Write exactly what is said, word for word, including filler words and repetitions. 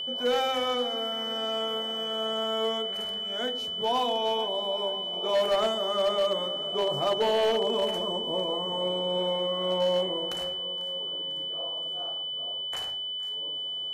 یک بام دارد دو هوا